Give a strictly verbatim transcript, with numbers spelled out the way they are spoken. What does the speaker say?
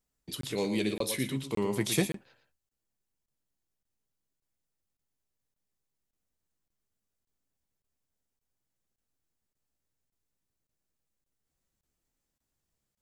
des trucs qui ont- où il y a les droits dessus et tout, qui t'ont fait kiffer?